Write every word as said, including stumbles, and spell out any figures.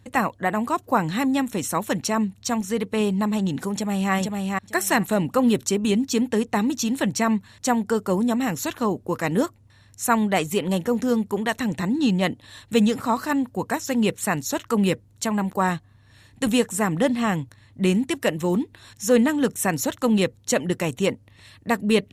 tạo đã đóng góp khoảng hai mươi lăm phẩy sáu phần trăm trong giê đê pê năm hai nghìn không trăm hai mươi hai. Các sản phẩm công nghiệp chế biến chiếm tới tám mươi chín phần trăm trong cơ cấu nhóm hàng xuất khẩu của cả nước. Song đại diện ngành công thương cũng đã thẳng thắn nhìn nhận về những khó khăn của các doanh nghiệp sản xuất công nghiệp trong năm qua. Từ việc giảm đơn hàng đến tiếp cận vốn, rồi năng lực sản xuất công nghiệp chậm được cải thiện, đặc biệt